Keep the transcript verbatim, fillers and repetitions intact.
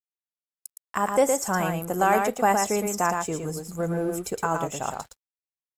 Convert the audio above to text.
At this time, the large equestrian statue was removed to Aldershot.